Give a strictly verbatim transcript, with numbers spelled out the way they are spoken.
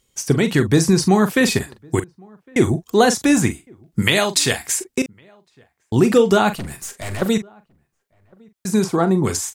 to make your business more efficient with you less busy. Mail checks, legal documents, and every business running with